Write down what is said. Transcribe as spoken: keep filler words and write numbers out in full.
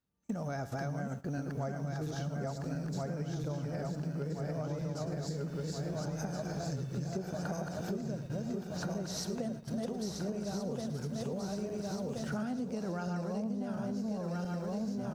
You know, African American and white musicians, young and white musicians don't have the great audience. It's difficult to do that. So they spent two or three hours with them, two or three hours, trying to get around Rome, trying to get around Rome.